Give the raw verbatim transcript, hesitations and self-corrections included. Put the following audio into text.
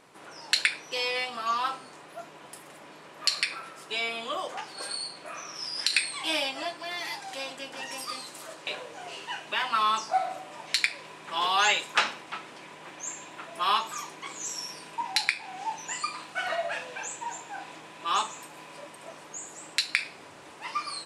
เก่งมอสเก่งลูกเก่งมากมากเก่งเก่งเก่งเก่งเก่งแบงค์มอสคอยมอสมอส